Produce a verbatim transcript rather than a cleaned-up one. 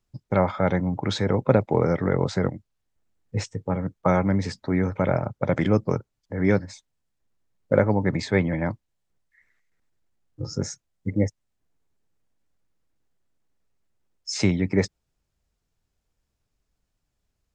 trabajar en un crucero para poder luego hacer un, este, para, pagarme mis estudios para, para piloto de aviones. Era como que mi sueño, ¿ya? Entonces, en es- sí, yo quería,